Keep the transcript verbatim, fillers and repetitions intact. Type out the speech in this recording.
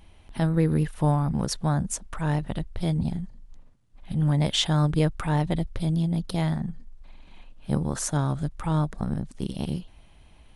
Every reform was once a private opinion, and when it shall be a private opinion again, it will solve the problem of the age.